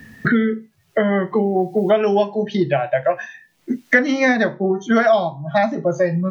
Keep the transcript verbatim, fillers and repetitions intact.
คือเออกูกูก็รู้ว่ากูผิดอ่ะแต่ก็ก็นี่ไงเดี๋ยวกูช่วยออก ห้าสิบเปอร์เซ็นต์ มึง